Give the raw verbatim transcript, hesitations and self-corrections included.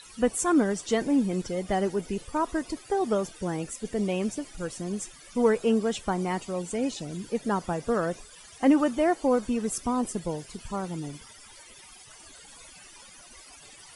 But Somers gently hinted that it would be proper to fill those blanks with the names of persons who were English by naturalization, if not by birth, and who would therefore be responsible to Parliament.